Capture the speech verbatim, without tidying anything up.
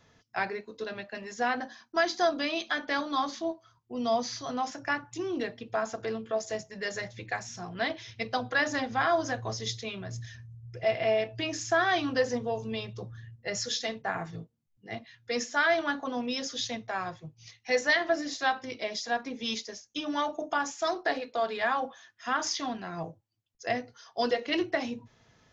a agricultura mecanizada, mas também até o nosso, o nosso, a nossa caatinga, que passa pelo processo de desertificação, né? Então, preservar os ecossistemas, é, é, pensar em um desenvolvimento é, sustentável, né? Pensar em uma economia sustentável, reservas extrativistas e uma ocupação territorial racional, certo? Onde aquele território